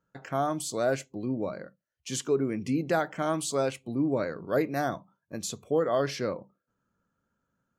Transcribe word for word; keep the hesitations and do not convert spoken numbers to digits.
com slash Blue Wire. Just go to Indeed.com slash Blue Wire right now and support our show.